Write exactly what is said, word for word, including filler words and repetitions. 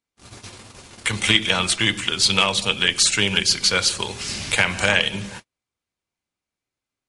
completely unscrupulous and ultimately extremely successful campaign.